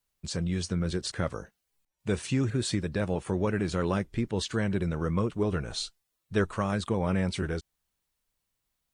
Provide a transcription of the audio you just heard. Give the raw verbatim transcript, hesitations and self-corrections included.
and use them as its cover. The few who see the devil for what it is are like people stranded in the remote wilderness. Their cries go unanswered as